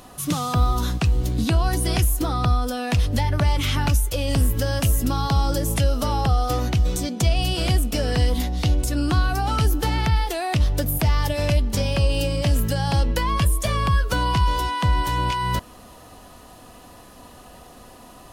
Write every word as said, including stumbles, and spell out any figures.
Small, yours is smaller. That red house is the smallest of all. Today is good, tomorrow's better, but Saturday is the best ever.